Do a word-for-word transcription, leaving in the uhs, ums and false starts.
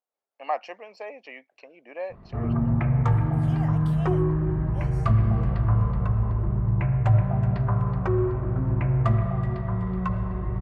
Am I tripping, Sage? Are you, can you do that? Seriously? Yeah, I can.